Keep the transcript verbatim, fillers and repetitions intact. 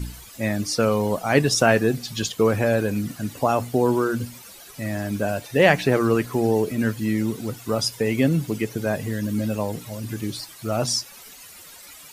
And so I decided to just go ahead and, and plow forward. And uh, today I actually have a really cool interview with Russ Fagan. We'll get to that here in a minute. I'll, I'll introduce Russ.